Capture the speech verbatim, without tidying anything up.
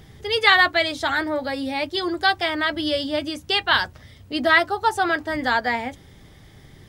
इतनी ज्यादा परेशान हो गई है कि उनका कहना भी यही है जिसके पास विधायकों का समर्थन ज्यादा है